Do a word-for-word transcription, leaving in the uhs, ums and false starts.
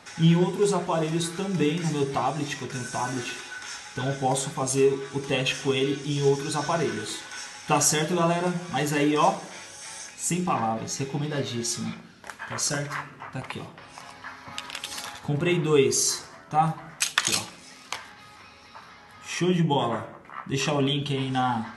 Em outros aparelhos também, no meu tablet, que eu tenho tablet, então eu posso fazer o teste com ele em outros aparelhos. Tá certo, galera? Mas aí, ó, sem palavras, recomendadíssimo. Tá certo? Tá aqui, ó. Comprei dois, tá? Aqui, ó. Show de bola. Deixar o link aí na,